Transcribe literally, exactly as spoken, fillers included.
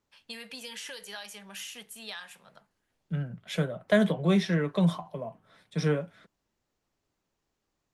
因为毕竟涉及到一些什么事迹啊什么的。嗯，是的，但是总归是更好了，就是